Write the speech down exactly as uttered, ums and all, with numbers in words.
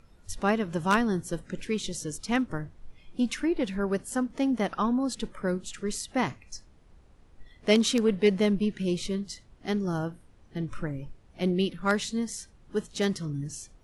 spite of the violence of Patricius's temper, he treated her with something that almost approached respect. Then she would bid them be patient, and love, and pray, and meet harshness with gentleness,